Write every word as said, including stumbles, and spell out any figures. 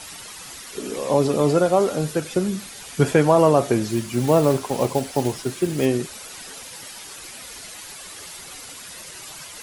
En, en général, Inception me fait mal à la tête. J'ai du mal à, le com- à comprendre ce film et